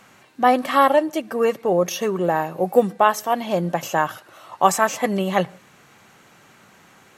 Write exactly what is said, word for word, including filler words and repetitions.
Mae'n car yn digwydd bod rhywle o gwmpas fan hyn bellach, os all hynny helpu.